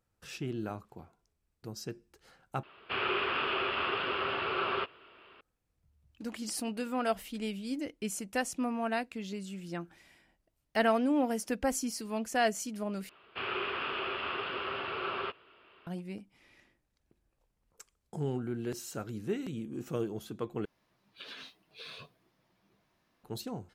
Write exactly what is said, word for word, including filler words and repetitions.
Chez là, quoi. Dans cette... Donc ils sont devant leur filet vide et c'est à ce moment-là que Jésus vient. Alors nous, on reste pas si souvent que ça assis devant nos filets. Arriver. On le laisse arriver, enfin on ne sait pas qu'on l'a conscient.